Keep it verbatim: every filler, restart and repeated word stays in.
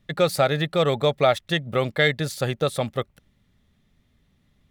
ଏକ ଶାରୀରିକ ରୋଗ ପ୍ଲାଷ୍ଟିକ୍ ବ୍ରୋଙ୍କାଇଟିସ୍ ସହିତ ସମ୍ପୃକ୍ତ ।